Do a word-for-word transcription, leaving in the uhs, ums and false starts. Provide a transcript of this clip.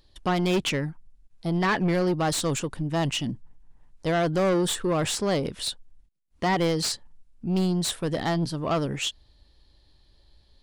by nature and not merely by social convention. There are those who are slaves, that is, means for the ends of others.